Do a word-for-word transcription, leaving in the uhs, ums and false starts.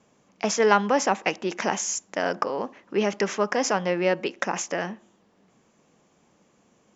As the numbers of active cluster go, we have to focus on the real big cluster